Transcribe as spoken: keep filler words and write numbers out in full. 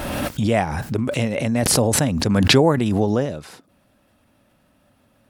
Yeah, the, and, and that's the whole thing. The majority will live.